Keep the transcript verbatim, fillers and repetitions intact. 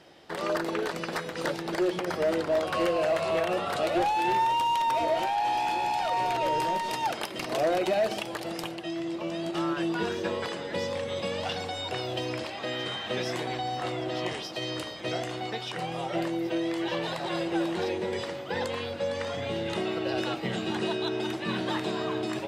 That's a tradition for every volunteer that helps me out. My gift for you. Thank you very much. All right, guys.